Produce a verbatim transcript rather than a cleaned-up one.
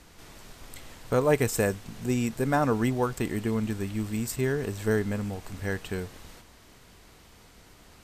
But like I said, the, the amount of rework that you're doing to the U Vs here is very minimal compared to